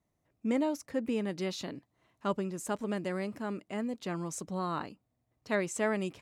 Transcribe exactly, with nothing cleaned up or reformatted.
Minnows could be an addition, helping to supplement their income and the general supply. Terry Sereny,